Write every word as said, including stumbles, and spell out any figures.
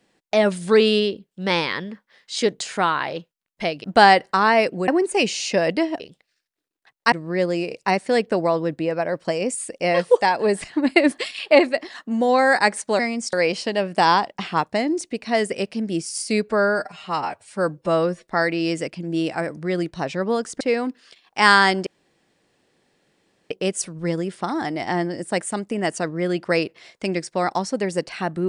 every man should try pegging. But I would I wouldn't say should. I really I feel like the world would be a better place if that was if, if more exploration of that happened, because it can be super hot for both parties. It can be a really pleasurable experience too. And it's really fun. And it's like something that's a really great thing to explore. Also, there's a taboo